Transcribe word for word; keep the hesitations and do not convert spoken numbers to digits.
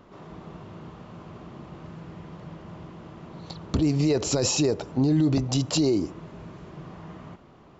привет сосед не любит детей